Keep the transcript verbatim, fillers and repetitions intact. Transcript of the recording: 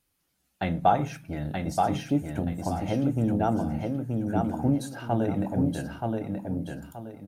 Ein Beispiel ist die Stiftung von Henry Namm, Henry Namm, Kunsthalle in Emden.